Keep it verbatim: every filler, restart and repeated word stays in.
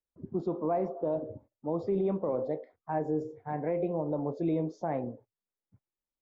who supervised the Mausoleum project, has his handwriting on the mausoleum sign.